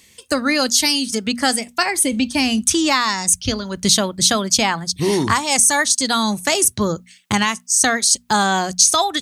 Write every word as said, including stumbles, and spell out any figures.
The Real changed it because at first it became T I's Killing with the Shoulder, the Shoulder Challenge. Ooh. I had searched it on Facebook and I searched uh, Shoulder